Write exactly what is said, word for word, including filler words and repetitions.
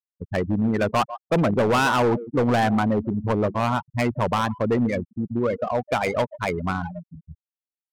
ใช้ที่นี่แล้วก็ก็เหมือนกับว่าเอาโรงแรมมาในชุมชนแล้วก็ให้ชาวบ้านเขาได้มีอาชีพด้วยก็เอาไก่เอาไข่มา